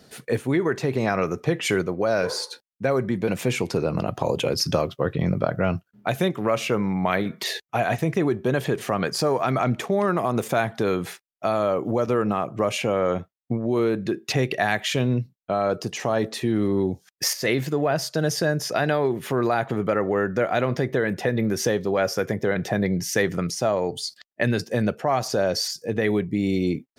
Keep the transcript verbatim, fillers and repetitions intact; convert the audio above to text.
if we were taking out of the picture the West, that would be beneficial to them. And I apologize, the dog's barking in the background. I think Russia might, I, I think they would benefit from it. So I'm I'm torn on the fact of uh, whether or not Russia would take action uh, to try to save the West in a sense. I know, for lack of a better word, I don't think they're intending to save the West. I think they're intending to save themselves. And the, in the process, they would be